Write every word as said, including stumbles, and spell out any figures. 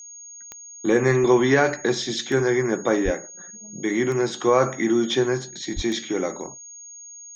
Lehenengo biak ez zizkion egin epaileak, begirunezkoak iruditzen ez zitzaizkiolako.